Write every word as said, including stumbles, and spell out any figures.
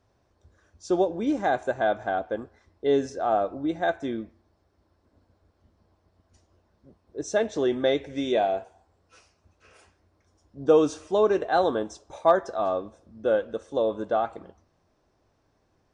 So what we have to have happen is uh, we have to essentially make the uh, those floated elements part of the, the flow of the document.